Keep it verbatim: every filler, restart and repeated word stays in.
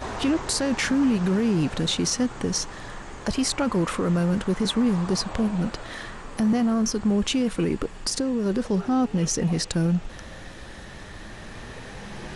She looked so truly grieved as she said this that he struggled for a moment with his real disappointment, and then answered more cheerfully, but still with a little hardness in his tone,